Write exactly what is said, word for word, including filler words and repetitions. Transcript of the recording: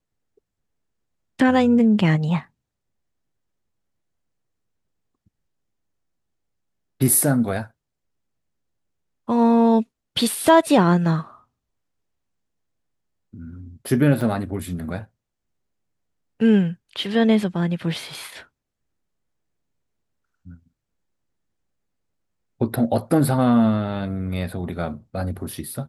살아있는 게 아니야. 비싼 거야? 어, 비싸지 않아. 음, 주변에서 많이 볼 수 있는 거야? 응, 주변에서 많이 볼 수 있어. 음, 보통 어떤 상황에서 우리가 많이 볼 수 있어?